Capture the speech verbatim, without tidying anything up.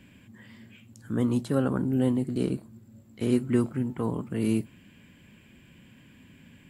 हमें नीचे वाला बंडल लेने के लिए एक, एक ब्लूप्रिंट और एक